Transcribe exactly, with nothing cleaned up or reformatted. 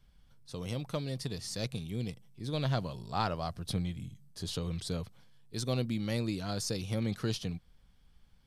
So with him coming into the second unit, he's going to have a lot of opportunity to show himself. It's going to be mainly, I would say, him and Christian.